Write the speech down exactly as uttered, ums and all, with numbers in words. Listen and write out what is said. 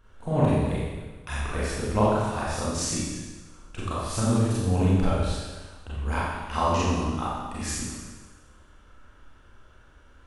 Accordingly, I placed the block of ice on the seat, took off some of its mooring posts, and wrapped Algernon up decently.